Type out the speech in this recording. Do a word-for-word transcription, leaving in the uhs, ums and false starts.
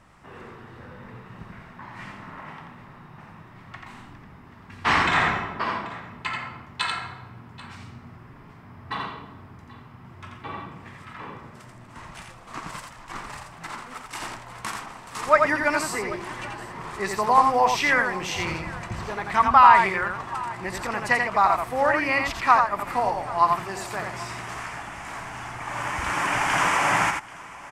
What you're going to see is the long wall shearing machine is going to come by here, and it's going to take about a forty inch cut of coal off of this face.